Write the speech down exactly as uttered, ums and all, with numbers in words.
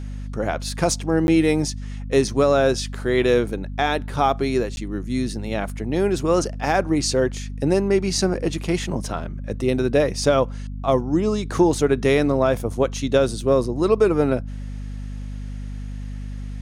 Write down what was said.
perhaps customer meetings, as well as creative and ad copy that she reviews in the afternoon, as well as ad research, and then maybe some educational time at the end of the day. So a really cool sort of day in the life of what she does, as well as a little bit of an